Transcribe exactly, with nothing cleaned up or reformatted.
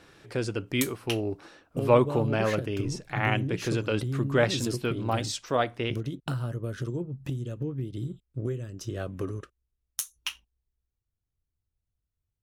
because of the beautiful vocal melodies and because of those progressions that might strike the